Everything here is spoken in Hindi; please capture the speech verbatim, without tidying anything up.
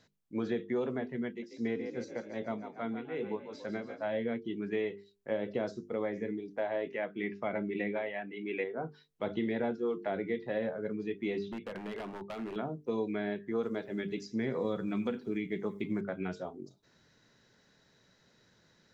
मुझे प्योर मैथमेटिक्स में रिसर्च करने का मौका मिले, वो तो समय बताएगा कि मुझे अ, क्या सुपरवाइजर मिलता है, क्या प्लेटफॉर्म मिलेगा या नहीं मिलेगा। बाकी मेरा जो टारगेट है, अगर मुझे पीएचडी करने का मौका मिला तो मैं प्योर मैथमेटिक्स में और नंबर थ्योरी के टॉपिक में करना चाहूंगा।